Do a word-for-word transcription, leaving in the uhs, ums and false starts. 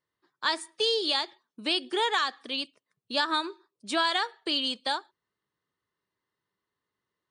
अस्ति यत् विग्रहरात्रित् यहं ज्वरः पीडितः